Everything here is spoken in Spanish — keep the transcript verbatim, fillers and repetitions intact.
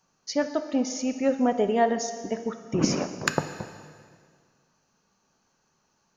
ciertos principios materiales de justicia.